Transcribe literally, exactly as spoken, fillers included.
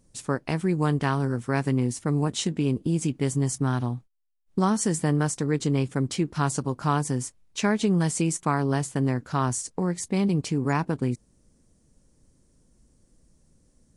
for every one dollar of revenues from what should be an easy business model. Losses then must originate from two possible causes: charging lessees far less than their costs or expanding too rapidly.